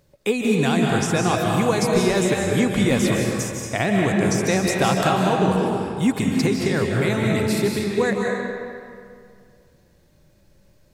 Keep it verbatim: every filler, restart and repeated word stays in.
eighty-nine percent off U S P S and U P S rates. And with the Stamps dot com mobile app, you can take care of mailing and shipping wherever.